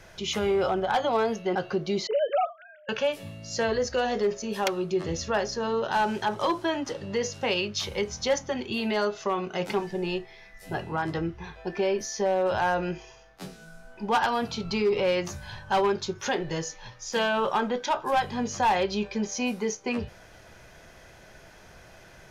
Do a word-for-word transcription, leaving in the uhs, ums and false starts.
to show you on the other ones, then I could do so. Okay, so let's go ahead and see how we do this. Right, so um, I've opened this page. It's just an email from a company, like random. Okay, so um, what I want to do is I want to print this. So on the top right hand side you can see this thing